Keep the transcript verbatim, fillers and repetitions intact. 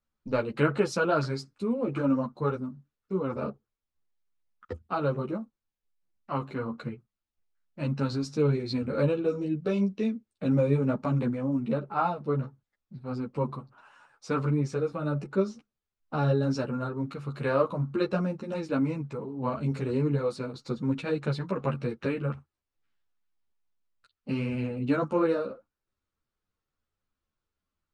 Dale, creo que esa la haces tú o yo, no me acuerdo. Tú, ¿verdad? Ah, ¿la hago yo? Ok, ok. Entonces te voy diciendo, en el dos mil veinte, en medio de una pandemia mundial, ah, bueno, fue hace poco, sorprendiste a los fanáticos al lanzar un álbum que fue creado completamente en aislamiento. Wow, increíble, o sea, esto es mucha dedicación por parte de Taylor. Eh, yo no podría,